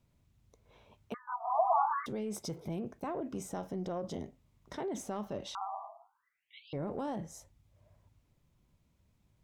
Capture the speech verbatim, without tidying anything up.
And I was raised to think that would be self-indulgent, kind of selfish. Here it was.